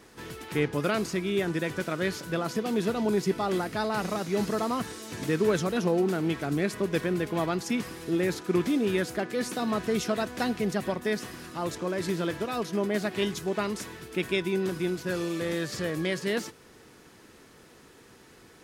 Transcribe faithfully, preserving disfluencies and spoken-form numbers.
que podran seguir en directe a través de la seva emissora municipal, la Cala Ràdio, un programa de dues hores o una mica més, tot depèn de com avanci l'escrutini. I és que aquesta mateixa hora tanquen ja portes als col·legis electorals, només aquells votants que quedin dins de les meses